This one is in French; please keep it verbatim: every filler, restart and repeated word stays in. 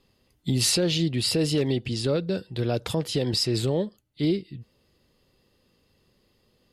Il s'agit du seizième épisode de la trentième saison et